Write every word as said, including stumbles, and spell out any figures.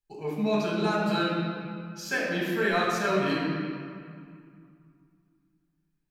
Of modern London, set me free, I tell you.